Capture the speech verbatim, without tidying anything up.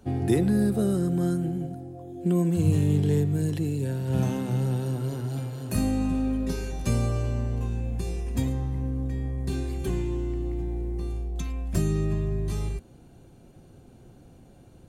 දෙනවා මං නොමීලෙමලියා